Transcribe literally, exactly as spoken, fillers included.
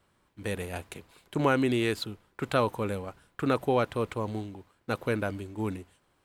mbele yake. Tumwamini Yesu, tutaokolewa, tunakuwa watoto wa Mungu na kwenda mbinguni.